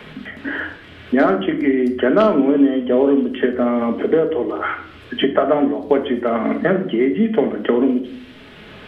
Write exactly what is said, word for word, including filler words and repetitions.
양치기 전화문에 겨울을 묻히다 부대토라 직다당 로고 직다 양 계지 통은 겨울을